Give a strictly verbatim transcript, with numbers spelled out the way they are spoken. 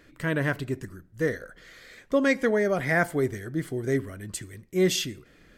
Kind of have to get the group there. They'll make their way about halfway there before they run into an issue.